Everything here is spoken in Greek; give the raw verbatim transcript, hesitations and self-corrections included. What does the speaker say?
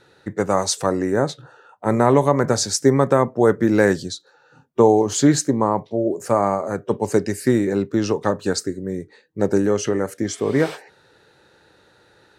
επίπεδα ασφαλείας ανάλογα με τα συστήματα που επιλέγεις. Το σύστημα που θα τοποθετηθεί, ελπίζω κάποια στιγμή να τελειώσει όλη αυτή η ιστορία,